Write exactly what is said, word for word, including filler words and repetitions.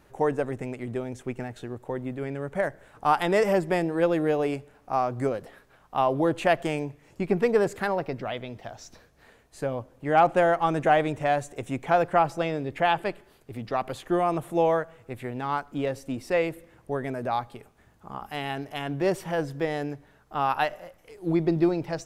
records everything that you're doing, so we can actually record you doing the repair. Uh, and it has been really, really uh, good. Uh, we're checking, you can think of this kind of like a driving test. So you're out there on the driving test. If you cut across lane into traffic, if you drop a screw on the floor, if you're not E S D safe, we're going to dock you. Uh, and, and this has been, uh, I, we've been doing tests